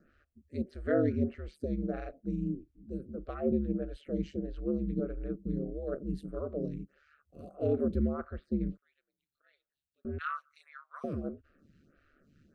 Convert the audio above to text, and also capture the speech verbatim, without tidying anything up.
it's very interesting that the, the, the Biden administration is willing to go to nuclear war, at least verbally, uh, over democracy and freedom in Ukraine, but not in Iran,